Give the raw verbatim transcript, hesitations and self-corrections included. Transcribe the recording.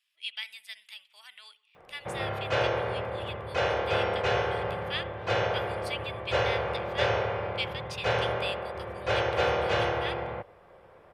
Ủy ban Nhân dân thành phố Hà Nội tham gia phiên kết nối với Hiệp hội Quốc tế các vùng nói tiếng Pháp và Hội Doanh nhân Việt Nam tại Pháp về phát triển kinh tế của các vùng lãnh thổ nói tiếng Pháp.